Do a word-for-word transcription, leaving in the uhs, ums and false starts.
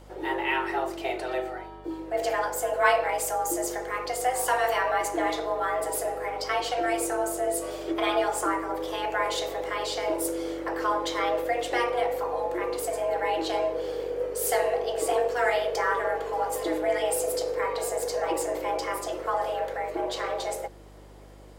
and our healthcare delivery. We've developed some great resources for practices. Some of our most notable ones are some accreditation resources, an annual cycle of care brochure for patients, a cold chain fridge magnet for all practices in the region, some exemplary data reports that have really assisted practices to make some fantastic quality improvement changes.